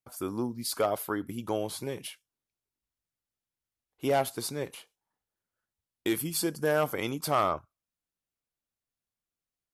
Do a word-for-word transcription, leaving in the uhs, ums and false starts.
absolutely scot-free, but he gonna snitch. He has to snitch. If he sits down for any time